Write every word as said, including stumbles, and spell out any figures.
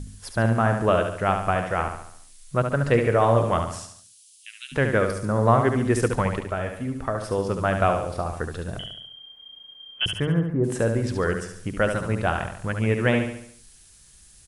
Spend my blood drop by drop. Let them take it all at once. Let their ghosts no longer be disappointed by a few parcels of my bowels offered to them. As soon as he had said these words, he presently died, when he had reigned